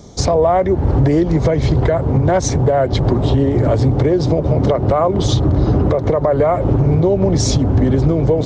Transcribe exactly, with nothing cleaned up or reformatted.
O salário dele vai ficar na cidade, porque as empresas vão contratá-los para trabalhar no município. Eles não vão